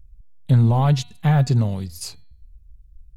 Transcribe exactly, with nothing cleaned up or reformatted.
Enlarged adenoids.